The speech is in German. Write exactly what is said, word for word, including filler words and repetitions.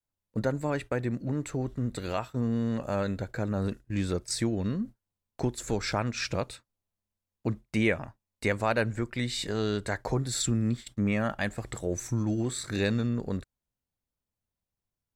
Und dann war ich bei dem untoten Drachen äh, in der Kanalisation, kurz vor Schandstadt. Und der, der war dann wirklich, äh, da konntest du nicht mehr einfach drauf losrennen und